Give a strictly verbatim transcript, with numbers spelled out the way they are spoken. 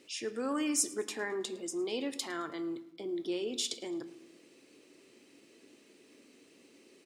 Cherbuliez returned to his native town and engaged in the